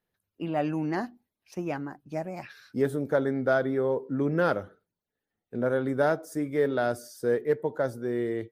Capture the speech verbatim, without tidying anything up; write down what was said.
Y la luna se llama Yareach. Y es un calendario lunar. En la realidad sigue las eh, épocas de